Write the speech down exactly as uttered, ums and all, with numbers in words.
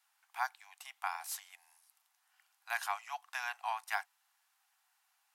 พักอยู่ที่ป่าซีนและเขายกเดินออกจาก